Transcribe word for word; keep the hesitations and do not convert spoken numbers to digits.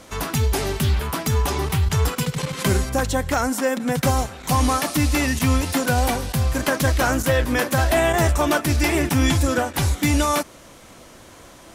Kırtaça kan zeb meta qomati dil juytura Kırtaça kan zeb meta e qomati dil juytura Bino